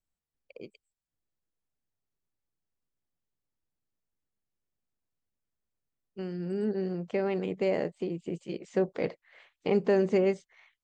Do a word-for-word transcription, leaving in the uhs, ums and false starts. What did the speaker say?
Mm, qué buena idea, sí, sí, sí, súper. Entonces,